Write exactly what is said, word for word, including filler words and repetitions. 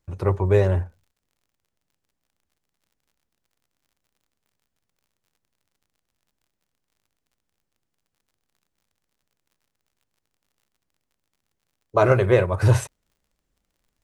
Troppo bene. Ma non è vero, ma cosa